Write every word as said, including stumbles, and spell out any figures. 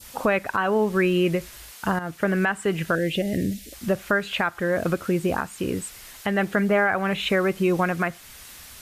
quick, I will read uh, from the Message version, the first chapter of Ecclesiastes. And then from there, I want to share with you one of my